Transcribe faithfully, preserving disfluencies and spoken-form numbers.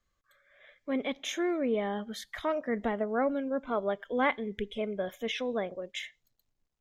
When Etruria was conquered by the Roman Republic, Latin became the official language.